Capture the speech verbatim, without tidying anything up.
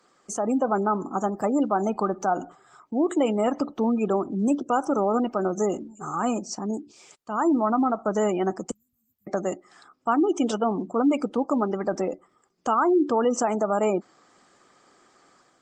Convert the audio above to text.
சரிந்த வண்ணம் அதன் கையில் பண்ணை கொடுத்தாள். வீட்டில் இந்நேரத்துக்கு தூங்கிடும், இன்னைக்கு பார்த்து ரோதனை பண்ணுவது நாய் சனி. தாய் மொணமணப்பது எனக்கு கேட்டது. பண்ணை தின்றதும் குழந்தைக்கு தூக்கம் வந்துவிட்டது. தாயின் தோளில் சாய்ந்தவரே